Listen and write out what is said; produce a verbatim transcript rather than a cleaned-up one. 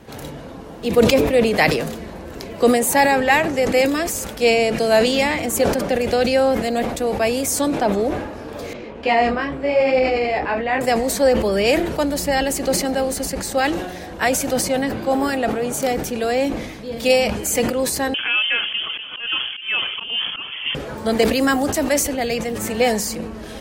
¿Y por qué es prioritario? Comenzar a hablar de temas que todavía en ciertos territorios de nuestro país son tabú, que además de hablar de abuso de poder cuando se da la situación de abuso sexual, hay situaciones como en la provincia de Chiloé que se cruzan, donde prima muchas veces la ley del silencio.